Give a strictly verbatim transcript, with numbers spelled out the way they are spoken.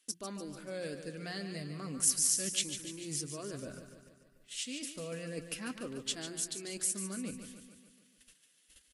Bumble heard that a man named Monks was searching for news of Oliver. She thought it a capital chance to make some money.